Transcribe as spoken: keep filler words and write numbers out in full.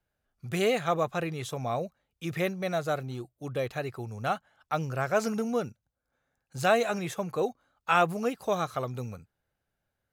बे हाबाफारिनि समाव इभेन्ट मेनेजारनि उदायथारैखौ नुना आं रागा जोंदोंमोन, जाय आंनि समखौ आबुङै खहा खालामदोंमोन।